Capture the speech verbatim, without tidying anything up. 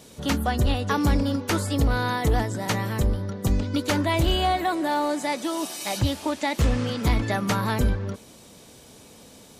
kimfanyeje ama ni mtusi mahali hadharani. Nikiangalia longa oza juu najikuta tu mimi natamani.